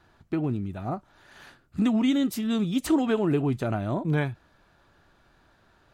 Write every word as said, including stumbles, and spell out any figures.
백 원입니다. 근데 우리는 지금 이천오백 원을 내고 있잖아요. 네.